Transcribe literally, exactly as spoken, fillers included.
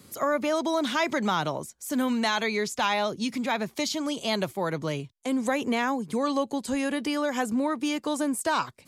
are available in hybrid models, so no matter your style, you can drive efficiently and affordably. And right now, your local Toyota dealer has more vehicles in stock.